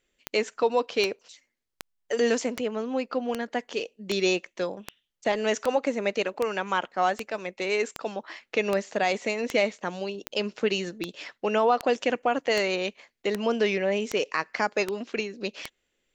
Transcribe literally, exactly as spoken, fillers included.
Es como que lo sentimos muy como un ataque directo. O sea, no es como que se metieron con una marca, básicamente es como que nuestra esencia está muy en frisbee. Uno va a cualquier parte de, del mundo y uno dice, acá pego un frisbee.